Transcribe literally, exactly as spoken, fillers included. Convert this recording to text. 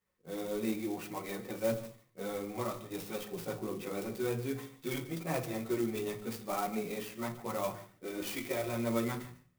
légiós mag érkezett, maradt ugye Szrecskó Szekulovicsa vezetőedző. Tőlük mit lehet ilyen körülmények közt várni, és mekkora siker lenne, vagy meg